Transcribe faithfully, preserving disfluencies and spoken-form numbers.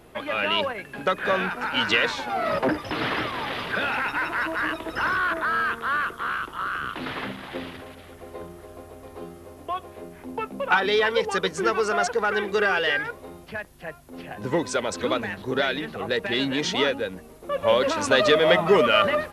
Oli, dokąd idziesz? Ale ja nie chcę być znowu zamaskowanym góralem. Dwóch zamaskowanych górali to lepiej niż jeden. Chodź, znajdziemy McGoona.